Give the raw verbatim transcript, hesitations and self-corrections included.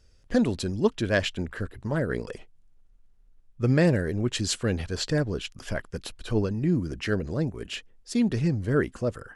Pendleton looked at Ashton-Kirk admiringly. The manner in which his friend had established the fact that Spatola knew the German language seemed to him very clever.